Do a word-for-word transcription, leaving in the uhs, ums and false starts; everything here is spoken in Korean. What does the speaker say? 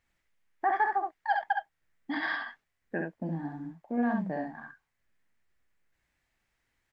그렇구나. 폴란드. 아,